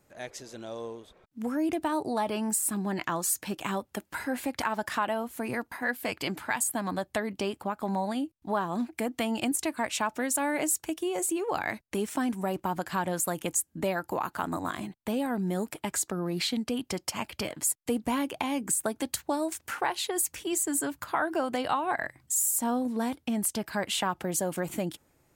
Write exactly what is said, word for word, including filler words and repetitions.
X's and O's. Worried about letting someone else pick out the perfect avocado for your perfect impress them on the third date guacamole? Well, good thing Instacart shoppers are as picky as you are. They find ripe avocados like it's their guac on the line. They are milk expiration date detectives. They bag eggs like the twelve precious pieces of cargo they are. So let Instacart shoppers overthink.